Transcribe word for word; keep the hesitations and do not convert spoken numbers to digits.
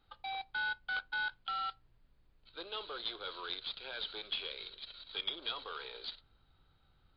The number you have reached has been changed. The new number is